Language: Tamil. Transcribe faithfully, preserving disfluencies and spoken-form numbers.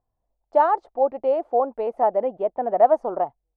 சார்ஜ் போட்டுட்டே போன் பேசாதன்னு எத்தனை தடவை சொல்றேன்.